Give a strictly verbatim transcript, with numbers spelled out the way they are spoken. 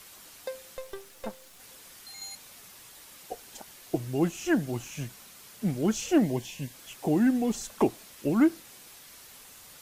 もしもし、もしもし、聞こえますか？あれ？